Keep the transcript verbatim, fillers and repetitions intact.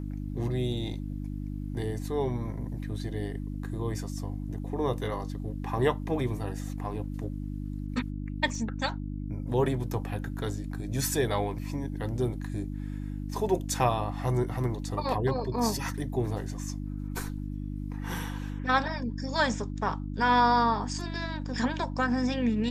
우리 내 수험 교실에 그거 있었어. 근데 코로나 때라 가지고 방역복 입은 사람 있었어. 방역복. 아 진짜? 머리부터 발끝까지 그 뉴스에 나온 흰, 완전 그 소독차 하는 하는 것처럼 어, 방역복 어, 어. 싹 입고 온 사람 있었어. 나는 그거 있었다. 나 수능 그 감독관 선생님이